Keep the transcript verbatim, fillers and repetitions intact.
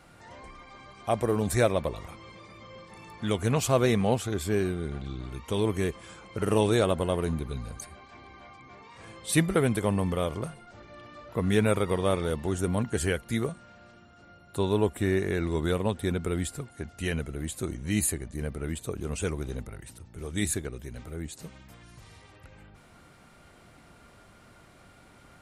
a pronunciar la palabra. Lo que no sabemos es el, todo lo que rodea la palabra independencia. Simplemente con nombrarla, conviene recordarle a Puigdemont que se activa todo lo que el gobierno tiene previsto, que tiene previsto y dice que tiene previsto, yo no sé lo que tiene previsto, pero dice que lo tiene previsto,